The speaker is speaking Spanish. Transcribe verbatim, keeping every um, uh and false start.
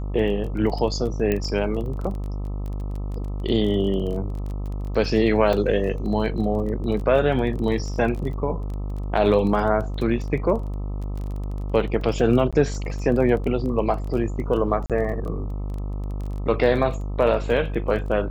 eh, lujosas de Ciudad de México. Y pues sí, igual, eh, muy, muy, muy padre, muy, muy céntrico a lo más turístico. Porque pues el norte es, siento yo que es lo más turístico, lo más eh, lo que hay más para hacer, tipo ahí está el